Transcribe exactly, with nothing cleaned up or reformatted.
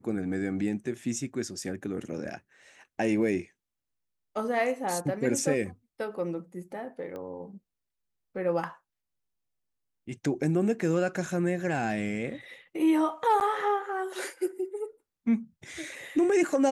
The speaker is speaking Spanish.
con el medio ambiente físico y social que los rodea. Ay, güey, O sea, esa también super está un C. poquito conductista, pero, pero va. ¿Y tú, en dónde quedó la caja negra, eh? Y yo, ¡ah! No me dijo nada